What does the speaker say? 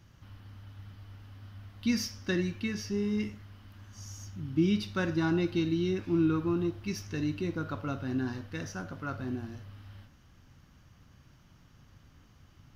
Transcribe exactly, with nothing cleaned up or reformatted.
किस तरीके से बीच पर जाने के लिए उन लोगों ने किस तरीके का कपड़ा पहना है, कैसा कपड़ा पहना है।